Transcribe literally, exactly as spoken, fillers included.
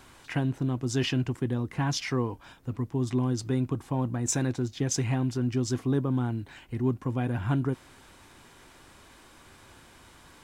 strengthen opposition to Fidel Castro. The proposed law is being put forward by Senators Jesse Helms and Joseph Lieberman. It would provide a hundred